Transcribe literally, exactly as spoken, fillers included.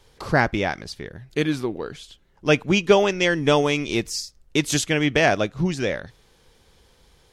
crappy atmosphere. It is the worst. Like, we go in there knowing it's it's just going to be bad. Like, who's there?